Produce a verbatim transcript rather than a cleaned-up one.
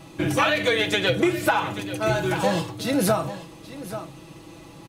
사례 교회 저저 밉상. 하나 둘 셋. 진상. 진상.